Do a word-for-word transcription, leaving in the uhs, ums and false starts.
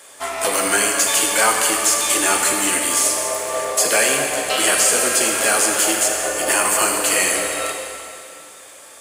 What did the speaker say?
that were made to keep our kids in our communities. Today, we have seventeen thousand kids in out-of-home care.